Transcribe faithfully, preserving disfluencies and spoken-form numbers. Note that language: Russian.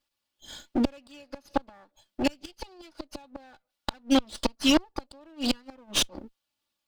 Дорогие господа, найдите мне хотя бы одну статью, которую я нарушил.